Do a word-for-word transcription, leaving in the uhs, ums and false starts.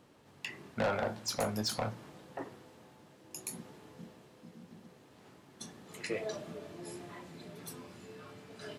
No, no, this one, this one. Okay.